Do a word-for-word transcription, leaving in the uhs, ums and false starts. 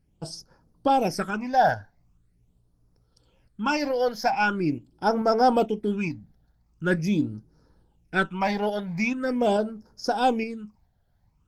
para sa kanila. Mayroon sa amin ang mga matutuwid na jin at mayroon din naman sa amin